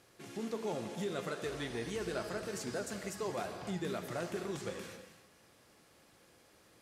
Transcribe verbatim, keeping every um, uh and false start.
punto com y en la Frater Librería de la Frater Ciudad San Cristóbal y de la Frater Roosevelt.